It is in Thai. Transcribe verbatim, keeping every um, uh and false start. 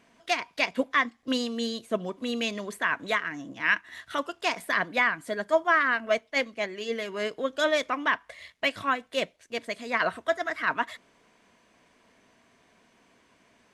แกะแกะทุกอันมีมีสมมติมีเมนูสามอย่างอย่างเงี้ยเขาก็แกะสามอย่างเสร็จแล้วก็วางไว้เต็มแกลลี่เลยเว้ยอ้วนก็เลยต้องแบบไปคอยเก็บเก็บใส่ขยะแล้วเขาก็จะมาถามว่า